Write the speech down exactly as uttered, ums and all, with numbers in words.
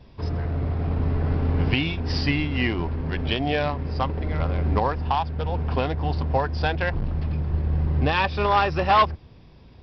V C U, Virginia something or other, North Hospital Clinical Support Center. Nationalize the health